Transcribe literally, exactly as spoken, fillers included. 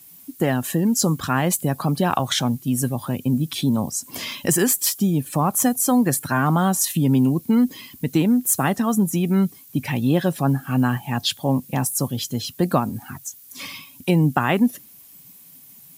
Der Film zum Preis, der kommt ja auch schon diese Woche in die Kinos. Es ist die Fortsetzung des Dramas Vier Minuten, mit dem zweitausendsieben die Karriere von Hannah Herzsprung erst so richtig begonnen hat. In beiden